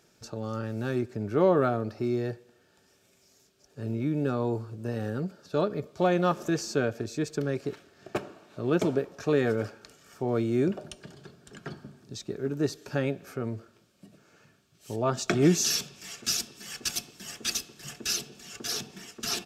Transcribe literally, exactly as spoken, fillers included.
line. Now you can draw around here, and you know then. So let me plane off this surface just to make it a little bit clearer for you. Just get rid of this paint from the last use.